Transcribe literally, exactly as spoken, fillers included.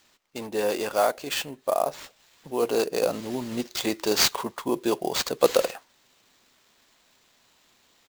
In der irakischen Ba'ath wurde er nun Mitglied des Kulturbüros der Partei.